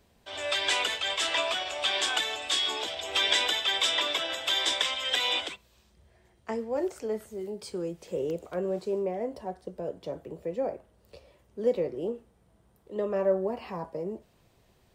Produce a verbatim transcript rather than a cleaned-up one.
I once listened to a tape on which a man talked about jumping for joy. Literally, no matter what happened,